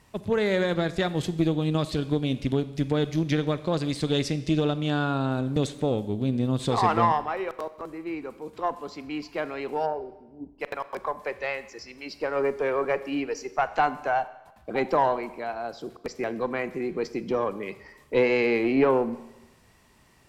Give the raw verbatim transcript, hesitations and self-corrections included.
Oppure partiamo subito con i nostri argomenti, Pu- ti puoi aggiungere qualcosa visto che hai sentito la mia, il mio sfogo, quindi non so no, se... No, no, ma io lo condivido, purtroppo si mischiano i ruoli, si mischiano le competenze, si mischiano le prerogative, si fa tanta retorica su questi argomenti di questi giorni e io